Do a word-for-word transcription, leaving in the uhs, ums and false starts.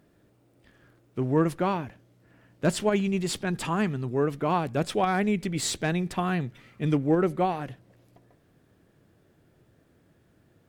The Word of God. That's why you need to spend time in the Word of God. That's why I need to be spending time in the Word of God.